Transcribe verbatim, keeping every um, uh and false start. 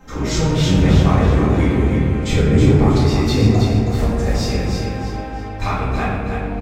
出生十年八年的规律，却没有把这些情景放在心里。他明白